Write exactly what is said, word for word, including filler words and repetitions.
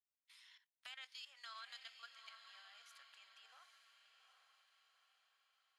Pero yo dije, no, no le puedo tener miedo a esto. ¿Quién dijo?